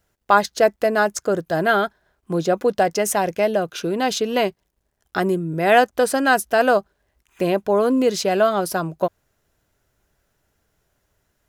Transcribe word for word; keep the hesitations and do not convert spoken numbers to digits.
पाश्चात्य नाच करतना म्हज्या पुताचें सारकें लक्षूय नाशिल्लें आनी मेळत तसो नाचतालो तें पळोवन निर्शेलों हांव सामको.